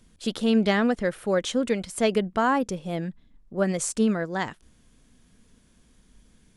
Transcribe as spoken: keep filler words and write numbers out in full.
She came down with her four children to say goodbye to him when the steamer left.